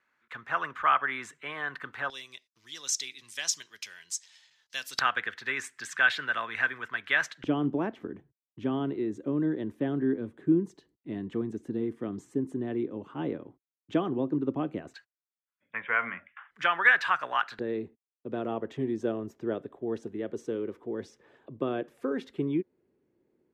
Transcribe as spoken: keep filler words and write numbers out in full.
compelling properties and compelling real estate investment returns. That's the topic of today's discussion that I'll be having with my guest, John Blatchford. John is owner and founder of Kunst and joins us today from Cincinnati, Ohio. John, welcome to the podcast. Thanks for having me. John, we're going to talk a lot today about opportunity zones throughout the course of the episode, of course. But first, can you